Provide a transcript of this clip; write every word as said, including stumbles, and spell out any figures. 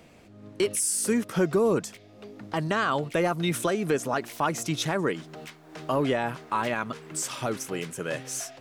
It's super good. And now they have new flavours like Feisty Cherry. Oh yeah, I am totally into this.